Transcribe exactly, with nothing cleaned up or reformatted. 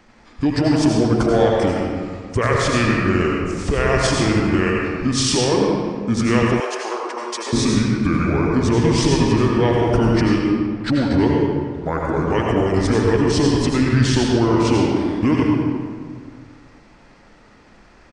He'll join us at one o'clock, and fascinating man, fascinating man. His son is the athletics director in Tennessee, Danny White. His other son is a head volleyball coach at Georgia, Mike White. Mike White has got another son that's an A D somewhere, so they're the